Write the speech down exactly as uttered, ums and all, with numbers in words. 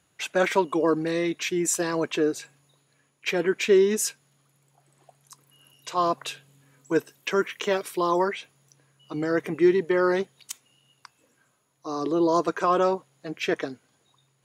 special gourmet cheese sandwiches. Cheddar cheese, topped with Turkish cat flowers, American beauty berry, a little avocado, and chicken.